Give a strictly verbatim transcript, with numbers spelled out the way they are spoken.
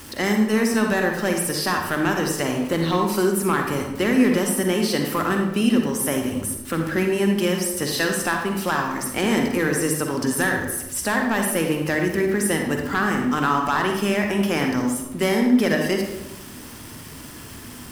And there's no better place to shop for Mother's Day than Whole Foods Market. They're your destination for unbeatable savings. From premium gifts to show-stopping flowers and irresistible desserts. Start by saving thirty-three percent with Prime on all body care and candles. Then get a fifty